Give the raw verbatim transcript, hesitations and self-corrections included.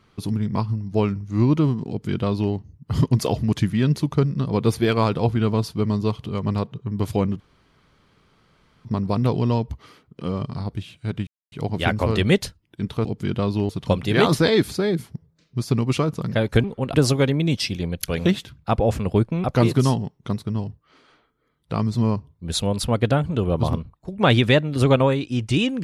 das unbedingt machen wollen würde, ob wir da so uns auch motivieren zu könnten. Aber das wäre halt auch wieder was, wenn man sagt, man hat befreundet, man Wanderurlaub, äh, habe ich, hätte ich auch auf ja, jeden Fall. Ja, kommt ihr mit? Interesse, ob wir da so. Kommt ihr ja, mit? Ja, safe, safe. Müsst ihr nur Bescheid sagen. Ja, können und sogar die Mini-Chili mitbringen. Echt? Ab auf den Rücken. Ab ganz geht's. genau, ganz genau. Da müssen wir. Müssen wir uns mal Gedanken drüber machen. Guck mal, hier werden sogar neue Ideen